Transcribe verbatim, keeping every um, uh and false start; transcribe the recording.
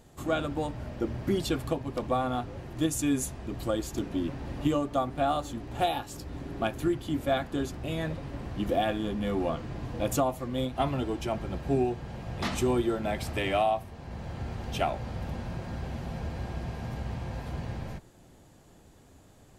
incredible. The beach of Copacabana, this is the place to be. Hihoutan Palace, you passed my three key factors and you've added a new one. That's all for me. I'm gonna go jump in the pool. Enjoy your next day off. Ciao.